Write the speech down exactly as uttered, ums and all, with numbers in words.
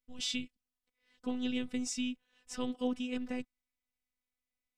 模式。供应链分析，从 O D M 带